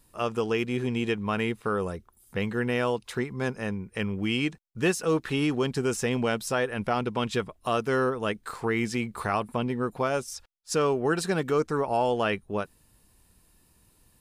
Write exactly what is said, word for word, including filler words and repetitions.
of the lady who needed money for like fingernail treatment and, and weed. This O P went to the same website and found a bunch of other like crazy crowdfunding requests. So we're just going to go through all like what